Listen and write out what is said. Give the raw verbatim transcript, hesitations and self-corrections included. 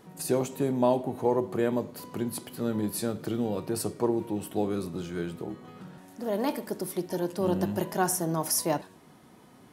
Все още малко хора приемат принципите на медицина три нула. Те са първото условие, за да живееш дълго. Добре, нека като в литературата mm. прекрасен нов свят.